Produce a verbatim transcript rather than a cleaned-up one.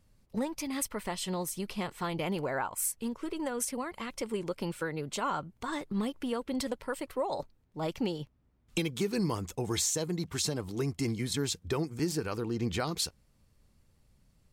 LinkedIn has professionals you can't find anywhere else, including those who aren't actively looking for a new job, but might be open to the perfect role, like me. In a given month, over seventy percent of LinkedIn users don't visit other leading job sites.